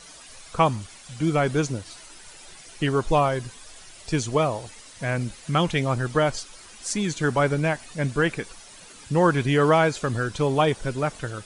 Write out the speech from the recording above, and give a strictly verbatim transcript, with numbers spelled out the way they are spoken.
"Come, do thy business." He replied, "'Tis well," and, mounting on her breast, seized her by the neck and brake it, nor did he arise from her till life had left her.